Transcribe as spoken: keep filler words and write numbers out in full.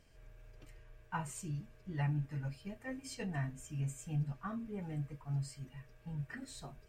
Así, la mitología tradicional sigue siendo ampliamente conocida, incluso